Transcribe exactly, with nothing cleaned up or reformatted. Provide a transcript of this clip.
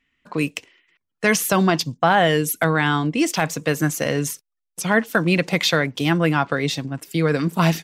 week, there's so much buzz around these types of businesses. It's hard for me to picture a gambling operation with fewer than five